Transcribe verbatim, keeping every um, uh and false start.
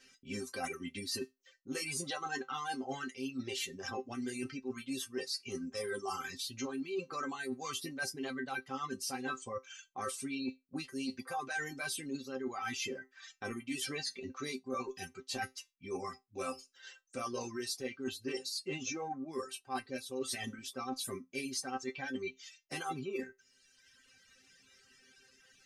You've got to reduce it. Ladies and gentlemen, I'm on a mission to help one million people reduce risk in their lives. To join me, go to my worst investment ever dot com and sign up for our free weekly Become a Better Investor newsletter where I share how to reduce risk and create, grow, and protect your wealth. Fellow risk takers, this is your worst podcast host, Andrew Stotz from A Stotz Academy, and I'm here